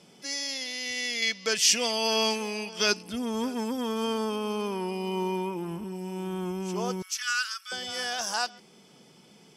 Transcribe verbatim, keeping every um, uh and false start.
بشوق دور شد جعبه حق